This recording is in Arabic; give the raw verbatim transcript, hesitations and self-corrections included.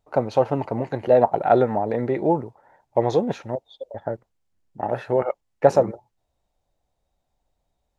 كان بيصور فيلم، كان ممكن تلاقي على الاقل المعلقين بيقولوا. هو ما اظنش ان هو بيصور حاجه، معرفش هو كسل.